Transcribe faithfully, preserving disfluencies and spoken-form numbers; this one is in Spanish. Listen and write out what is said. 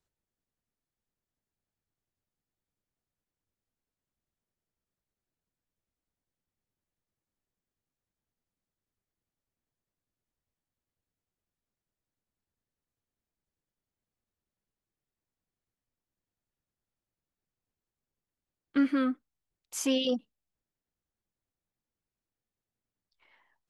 Ujú. Sí.